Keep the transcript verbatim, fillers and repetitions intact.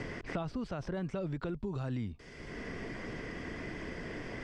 सासू सासऱ्यांचा विकल्पू घाली.